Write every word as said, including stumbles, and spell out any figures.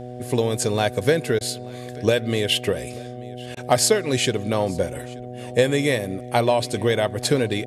influence and lack of interest led me astray. I certainly should have known better. In the end, I lost a great opportunity